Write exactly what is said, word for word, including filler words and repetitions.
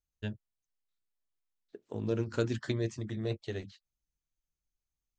Onların kadir kıymetini bilmek gerek.